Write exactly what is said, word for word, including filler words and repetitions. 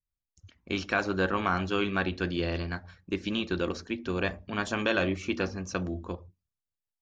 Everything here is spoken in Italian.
È il caso del romanzo Il marito di Elena, definito dallo scrittore "una ciambella riuscita senza buco".